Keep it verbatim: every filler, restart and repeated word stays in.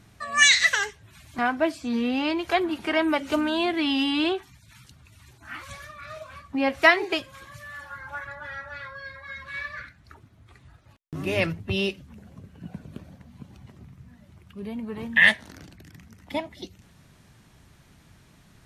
Apa sih? Ini kan dikirim buat Kemiri. Biar cantik. Gempi. Godain, godain. Ah? Gempi.